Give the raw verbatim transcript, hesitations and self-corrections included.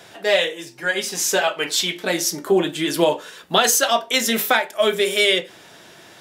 There is Grace's setup when she plays some Call of Duty as well. My setup is in fact over here.